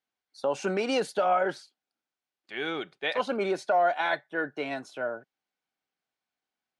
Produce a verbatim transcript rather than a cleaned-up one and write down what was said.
Social media stars. Dude. They... Social media star, actor, dancer.